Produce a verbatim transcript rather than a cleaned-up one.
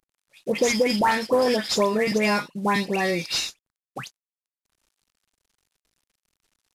es el del Banco de los Pobres de Bangladesh.